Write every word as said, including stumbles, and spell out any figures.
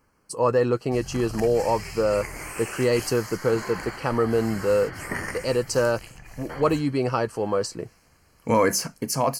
Or are they looking at you as more of the the creative, the the, the cameraman, the the editor? What are you being hired for mostly? Well, it's it's hard